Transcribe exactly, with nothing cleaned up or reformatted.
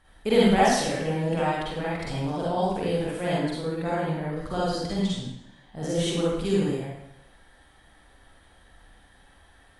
It impressed her during the drive to Rectangle that all three of her friends were regarding her with close attention, as if she were peculiar.